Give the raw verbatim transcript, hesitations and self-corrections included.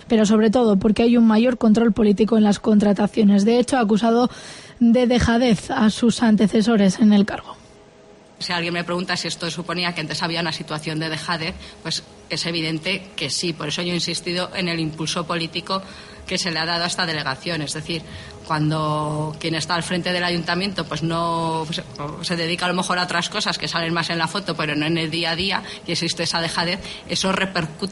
pero sobre todo porque hay un mayor control político en las contrataciones. De hecho, ha acusado de dejadez a sus antecesores en el cargo. Si alguien me pregunta si esto suponía que antes había una situación de dejadez, pues es evidente que sí. Por eso yo he insistido en el impulso político que se le ha dado a esta delegación. Es decir, cuando quien está al frente del ayuntamiento pues no pues, se dedica a lo mejor a otras cosas que salen más en la foto, pero no en el día a día, y existe esa dejadez, eso repercute